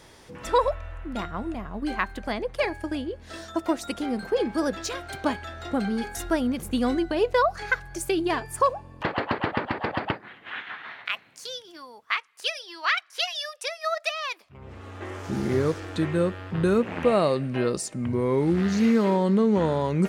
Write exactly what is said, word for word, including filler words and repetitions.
Oh, now, now, we have to plan it carefully. Of course, the king and queen will object, but when we explain it's the only way, they'll have to say yes. Oh. I kill you, I kill you, I kill you till you're dead. Yep-de-dup-dup, I'll just mosey on along